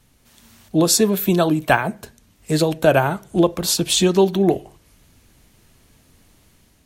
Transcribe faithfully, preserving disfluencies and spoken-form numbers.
La seva finalitat és alterar la percepció del dolor.